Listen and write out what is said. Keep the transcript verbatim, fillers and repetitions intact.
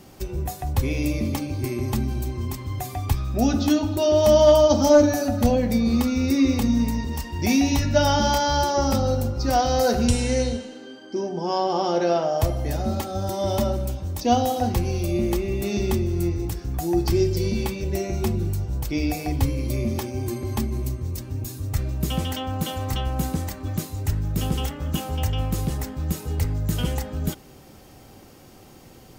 के लिए मुझको हर घड़ी दीदार चाहिए, तुम्हारा प्यार चाहिए मुझे जीने के लिए।